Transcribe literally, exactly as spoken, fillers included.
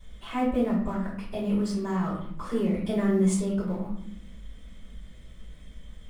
had been a bark, and it was loud, clear, and unmistakable.